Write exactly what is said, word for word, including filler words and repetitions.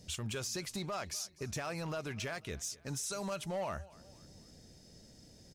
from just sixty bucks, Italian leather jackets, and so much more.